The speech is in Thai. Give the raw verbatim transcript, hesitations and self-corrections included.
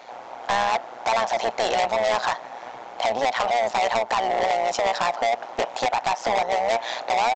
ตารางสถิติอะไรพวกนี้ค่ะแทนที่จะทำให้ไซส์เท่ากันหรืออะไรอย่างนี้ใช่ไหมคะเพื่อเปรียบเทียบอัตราส่วนอะไรเงี้ยแต่ว่า